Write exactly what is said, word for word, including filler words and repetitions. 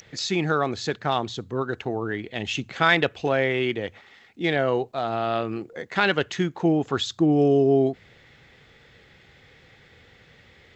seen her on the sitcom Suburgatory, and she kind of played, a, you know, um, kind of a too cool for school.